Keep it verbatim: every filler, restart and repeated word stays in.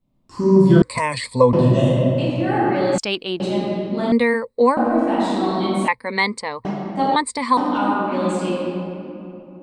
Prove your cash flow today. If you're a real estate agent, lender, or professional in Sacramento that wants to help our real estate